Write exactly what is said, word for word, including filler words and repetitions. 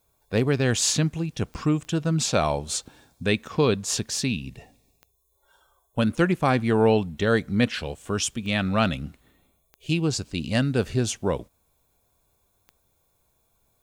They were there simply to prove to themselves they could succeed. When thirty-five-year-old Derek Mitchell first began running, he was at the end of his rope.